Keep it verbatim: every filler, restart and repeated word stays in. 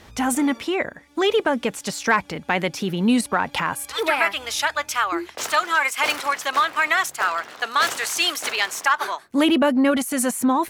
doesn't appear. Ladybug gets distracted by the T V news broadcast. After wrecking the Shutlet Tower, Stoneheart is heading towards the Montparnasse Tower. The monster seems to be unstoppable. Ladybug notices a small